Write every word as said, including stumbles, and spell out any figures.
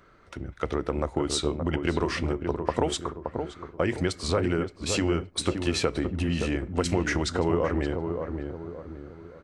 которые там находятся, были переброшены под Покровск, а их место заняли силы сто пятидесятой дивизии восьмой общевойсковой армии.